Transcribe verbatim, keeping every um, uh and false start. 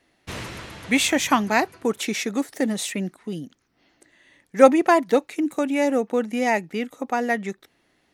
বিশ্ব সংবাদ পড়ছি শগুফতা নসরিন কুইন। রবিবার দক্ষিণ কোরিয়ার ওপর দিয়ে এক দীর্ঘ পাল্লার যুক্ত